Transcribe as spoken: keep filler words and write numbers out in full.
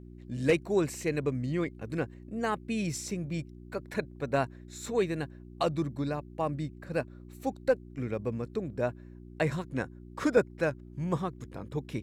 ꯂꯩꯀꯣꯜ ꯁꯦꯟꯅꯕ ꯃꯤꯑꯣꯏ ꯑꯗꯨꯅ ꯅꯥꯄꯤ ꯁꯤꯡꯕꯤ ꯀꯛꯊꯠꯄꯗ ꯁꯣꯏꯗꯅ ꯑꯗꯨꯔꯒꯨꯂꯥꯞ ꯄꯥꯝꯕꯤ ꯈꯔ ꯐꯨꯛꯇꯠꯂꯨꯔꯕ ꯃꯇꯨꯡꯗ ꯑꯩꯍꯥꯛꯅ ꯈꯨꯗꯛꯇ ꯃꯍꯥꯛꯄꯨ ꯇꯥꯟꯊꯣꯛꯈꯤ ꯫